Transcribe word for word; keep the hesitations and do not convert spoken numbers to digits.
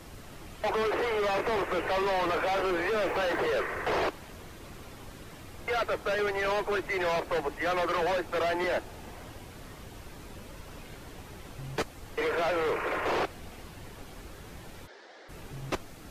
Около синего автобуса остановлен на ходу, сделай сайт. Я-то стою не около синего автобуса, я на другой стороне. Перехожу.